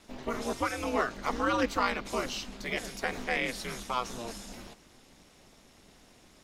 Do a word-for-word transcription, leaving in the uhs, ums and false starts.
We're, we're putting in the work. I'm really trying to push to get to ten K as soon as possible.